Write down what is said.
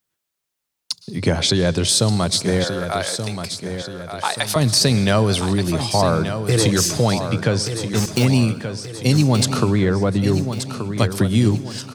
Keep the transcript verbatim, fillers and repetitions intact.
Gosh, yeah, there's so much there. Yeah, there's so much there. I, I find saying no is really hard, to your point, because in any anyone's career, whether you're like for you,